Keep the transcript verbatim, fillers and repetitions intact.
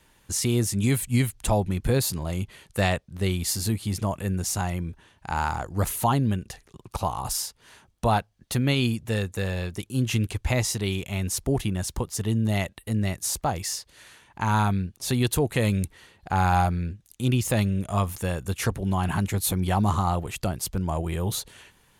Sears, and you've you've told me personally that the Suzuki is not in the same uh, refinement class, but to me the, the the engine capacity and sportiness puts it in that in that space. Um, so you're talking um, anything of the the triple nine hundreds from Yamaha, which don't spin my wheels,